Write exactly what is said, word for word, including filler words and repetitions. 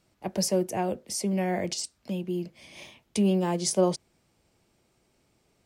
episodes out sooner, or just maybe doing uh, just little